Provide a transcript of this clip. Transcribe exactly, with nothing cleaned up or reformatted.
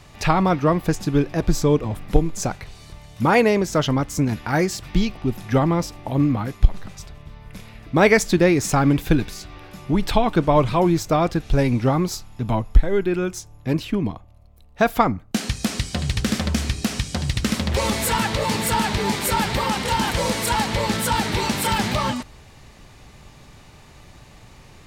Tama Drum Festival episode of Bum Zack. My name is Sascha Matzen and I speak with drummers on my podcast. My guest today is Simon Phillips. We talk about how he started playing drums, about paradiddles and humor. Have fun!